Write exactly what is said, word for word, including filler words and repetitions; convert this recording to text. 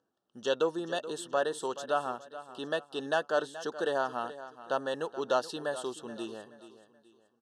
ਜਦੋਂ ਵੀ ਮੈਂ ਇਸ ਬਾਰੇ ਸੋਚਦਾ ਹਾਂ ਕਿ ਮੈਂ ਕਿੰਨਾ ਕਰਜ਼ ਚੁੱਕ ਰਿਹਾ ਹਾਂ ਤਾਂ ਮੈਨੂੰ ਉਦਾਸੀ ਮਹਿਸੂਸ ਹੁੰਦੀ ਹੈ।